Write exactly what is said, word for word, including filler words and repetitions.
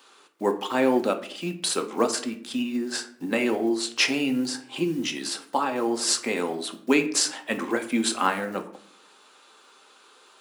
were piled up heaps of rusty keys, nails, chains, hinges, files, scales, weights, and refuse iron of